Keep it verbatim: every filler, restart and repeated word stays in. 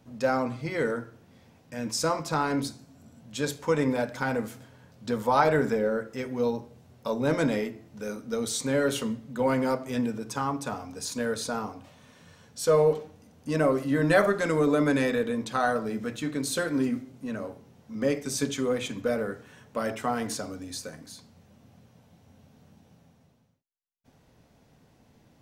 down here, and sometimes just putting that kind of divider there, it will eliminate the, those snares from going up into the tom-tom, the snare sound. So, you know, you're never going to eliminate it entirely, but you can certainly, you know, make the situation better by trying some of these things.